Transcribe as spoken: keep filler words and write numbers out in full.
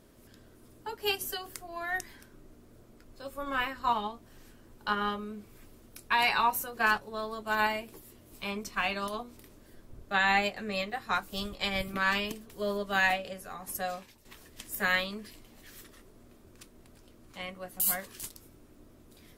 Okay, so for so for my haul, um, I also got Lullaby and Tidal by Amanda Hawking, and my Lullaby is also signed and with a heart.